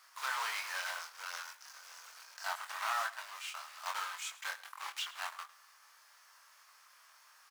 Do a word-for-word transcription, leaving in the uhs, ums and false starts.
Clearly, uh, the African Americans and other subjected groups have never